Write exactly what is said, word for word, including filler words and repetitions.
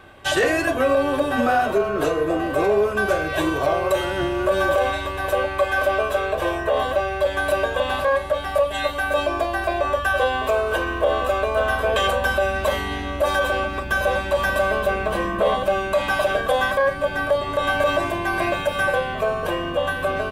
Shady road, my little love, I'm going back to Harlan.